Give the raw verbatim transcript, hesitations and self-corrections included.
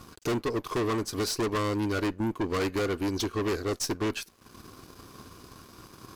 Tento odchovanec veslování na rybníku Weigar v Jindřichově Hradci byl